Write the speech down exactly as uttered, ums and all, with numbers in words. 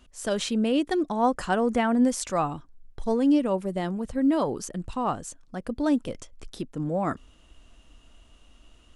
So she made them all cuddle down in the straw, pulling it over them with her nose and paws like a blanket to keep them warm.